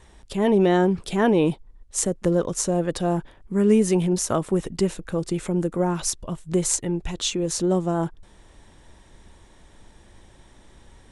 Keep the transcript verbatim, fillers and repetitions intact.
"Can he, man, can he?" said the little servitor, releasing himself with difficulty from the grasp of this impetuous lover.